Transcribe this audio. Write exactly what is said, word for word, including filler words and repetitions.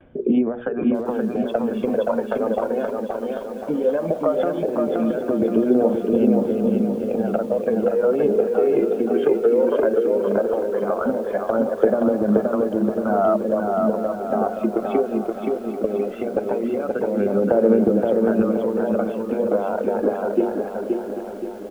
y va a salir la concentración de siempre para esa campaña. Y en ambos casos, el dato que tuvimos en el reporte del día de hoy es que incluso peor a los que esperaban. O sea, estaban esperando que empezara a tener una situación, situación de cierta estabilidad, pero lamentablemente no es una razón de la